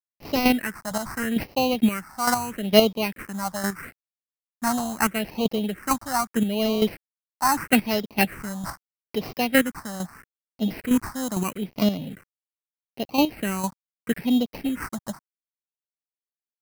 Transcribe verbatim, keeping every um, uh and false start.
Some exhibitions full of more hurdles and roadblocks than others. Many of us hoping to filter out the noise, ask the hard questions, discover the truth, and stay true to what we find. But also, become the peace with the